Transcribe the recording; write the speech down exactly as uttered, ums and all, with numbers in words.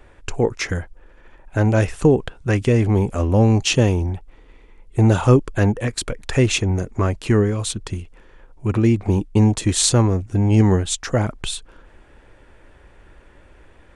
torture, and I thought they gave me a long chain, in the hope and expectation that my curiosity would lead me into some of the numerous traps.